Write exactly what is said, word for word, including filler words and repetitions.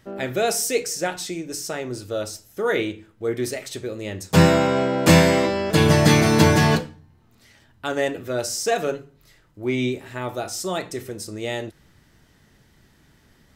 And verse six is actually the same as verse three, where we do this extra bit on the end. And then verse seven, we have that slight difference on the end.